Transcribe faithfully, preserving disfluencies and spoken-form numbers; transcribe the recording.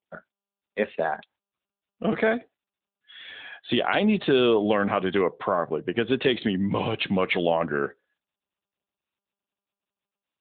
if that. Okay. See, I need to learn how to do it properly because it takes me much, much longer.